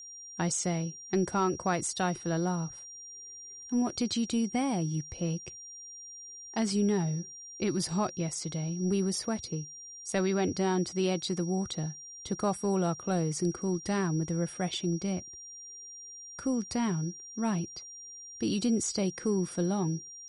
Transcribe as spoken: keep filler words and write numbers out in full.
I say, and can't quite stifle a laugh. And what did you do there, you pig? As you know, it was hot yesterday and we were sweaty, so we went down to the edge of the water, took off all our clothes and cooled down with a refreshing dip. Cooled down, right, but you didn't stay cool for long.